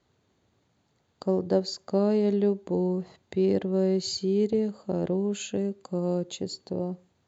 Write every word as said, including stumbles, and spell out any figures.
колдовская любовь первая серия хорошее качество